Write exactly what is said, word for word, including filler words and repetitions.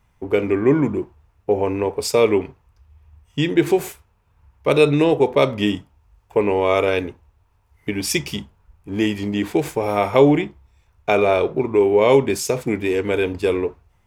o gando lolluɗo o honno ko Salum. Yimɓe fof padatno ko Pape Gueye kono warani. Miɗo sikki leydi ndi fof ha hawri ala ɓurɗo wawde safnude e Mariame Diallo.